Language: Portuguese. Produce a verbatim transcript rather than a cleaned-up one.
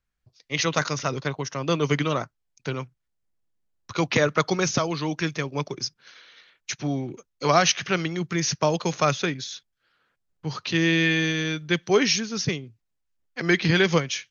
A gente não tá cansado, eu quero continuar andando, eu vou ignorar. Entendeu? Porque eu quero pra começar o jogo que ele tem alguma coisa. Tipo, eu acho que pra mim o principal que eu faço é isso. Porque depois disso, assim, é meio que irrelevante.